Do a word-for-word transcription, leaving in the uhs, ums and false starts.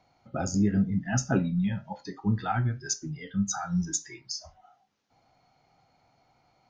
basieren in erster Linie auf der Grundlage des binären Zahlensystems.